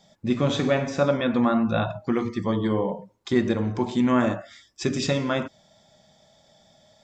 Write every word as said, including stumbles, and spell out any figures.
Di conseguenza la mia domanda, quello che ti voglio chiedere un pochino è se ti sei mai